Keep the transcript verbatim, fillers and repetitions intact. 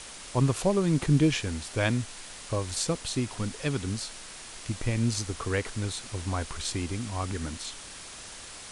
On the following conditions, then, of subsequent evidence depends the correctness of my preceding arguments.